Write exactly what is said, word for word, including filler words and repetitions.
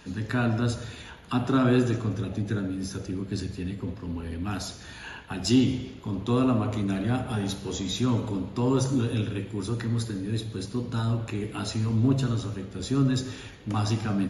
de Caldas a través del contrato interadministrativo que se tiene con Promueve Más. Allí, con toda la maquinaria a disposición, con todo el recurso que hemos tenido dispuesto, dado que ha sido muchas las afectaciones, básicamente